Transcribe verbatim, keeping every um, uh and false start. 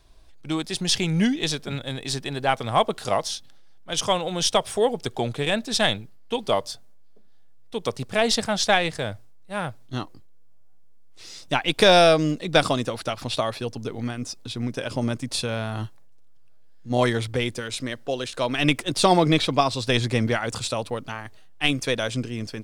Ik bedoel, het is misschien nu is het, een, een, is het inderdaad een habbekrats. Maar het is gewoon om een stap voor op de concurrent te zijn. Totdat, totdat die prijzen gaan stijgen. Ja. Ja. Ja, ik, uh, ik ben gewoon niet overtuigd van Starfield op dit moment. Ze moeten echt wel met iets uh, mooiers, beters, meer polished komen. En ik, het zal me ook niks verbazen als deze game weer uitgesteld wordt naar eind tweeduizend drieëntwintig.